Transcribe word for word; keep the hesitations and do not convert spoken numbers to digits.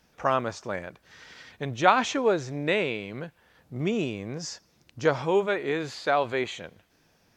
promised land. And Joshua's name means Jehovah is salvation.